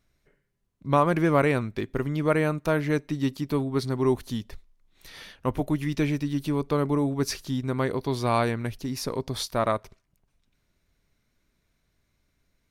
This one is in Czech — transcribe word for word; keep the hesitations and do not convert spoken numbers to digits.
Máme dvě varianty. První varianta, že ty děti to vůbec nebudou chtít. No pokud víte, že ty děti o to nebudou vůbec chtít, nemají o to zájem, nechtějí se o to starat,